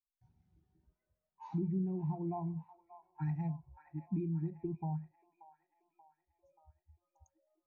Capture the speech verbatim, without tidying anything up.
Do you know how long I have been waiting for?